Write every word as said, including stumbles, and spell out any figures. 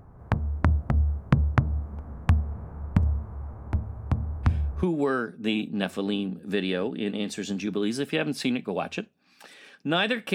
Who Were the Nephilim video in Answers and Jubilees. If you haven't seen it, go watch it. Neither